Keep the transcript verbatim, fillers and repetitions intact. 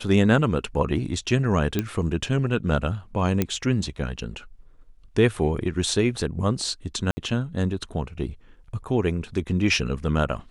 So the inanimate body is generated from determinate matter by an extrinsic agent. Therefore, it receives at once its nature and its quantity, according to the condition of the matter.